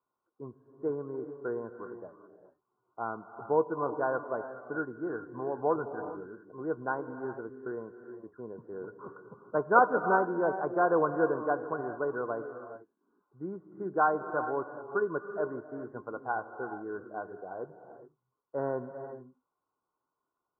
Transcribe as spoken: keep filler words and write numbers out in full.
insanely experienced river guides. Um, both of them have guided us for like thirty years, more more than thirty years. I mean, we have ninety years of experience between us here. Like, not just ninety, like, I guided one year, then guided twenty years later. Like, these two guides have worked pretty much every season for the past thirty years as a guide. And